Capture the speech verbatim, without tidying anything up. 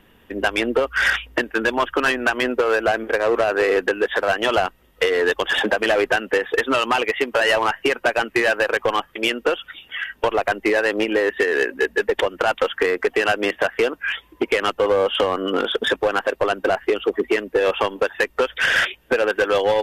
ayuntamiento. Entendemos que un ayuntamiento de la envergadura de, del de Cerdañola, eh, de con sesenta mil habitantes, es normal que siempre haya una cierta cantidad de reconocimientos por la cantidad de miles de, de, de contratos que, que tiene la administración, y que no todos son se pueden hacer con la antelación suficiente o son perfectos, pero desde luego